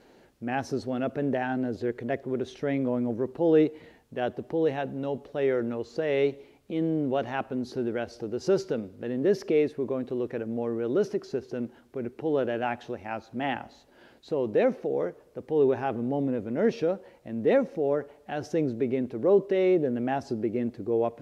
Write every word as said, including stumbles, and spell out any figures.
Masses went up and down as they're connected with a string going over a pulley, that the pulley had no play or no say in what happens to the rest of the system. But in this case, we're going to look at a more realistic system with a pulley that actually has mass. So therefore, the pulley will have a moment of inertia, and therefore, as things begin to rotate and the masses begin to go up